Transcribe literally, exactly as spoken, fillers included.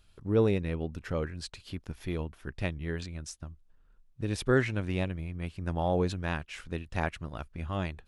really enabled the Trojans to keep the field for ten years against them, the dispersion of the enemy making them always a match for the detachment left behind.